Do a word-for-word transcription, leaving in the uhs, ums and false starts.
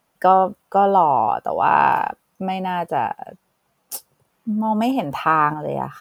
ก็ก็หล่อแต่ว่าไม่น่าจะ มองไม่เห็นทางเลยอะ